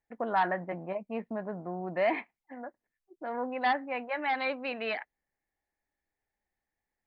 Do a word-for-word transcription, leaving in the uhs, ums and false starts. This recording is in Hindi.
को लालच जग गया कि इसमें तो दूध है। तो वो गिलास क्या किया, मैंने ही पी लिया।